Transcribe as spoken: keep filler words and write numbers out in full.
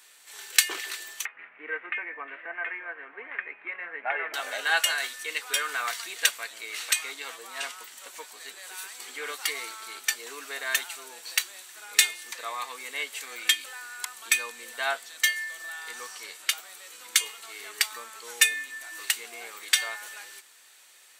Y resulta que cuando están arriba se olvidan de quiénes echaron la melaza y quiénes cuidaron la vaquita para que, para que ellos ordeñaran poquito a poco, ¿sí? Y yo creo que, que, que Edulber ha hecho eh, su trabajo bien hecho y, y la humildad es lo que, lo que de pronto lo tiene ahorita